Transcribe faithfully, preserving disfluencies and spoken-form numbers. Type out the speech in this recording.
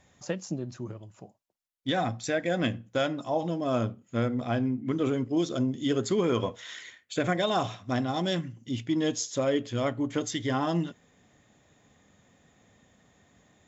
setzen den Zuhörern vor. Ja, sehr gerne. Dann auch nochmal ähm, einen wunderschönen Gruß an Ihre Zuhörer. Stefan Gerlach, mein Name. Ich bin jetzt seit ja, gut vierzig Jahren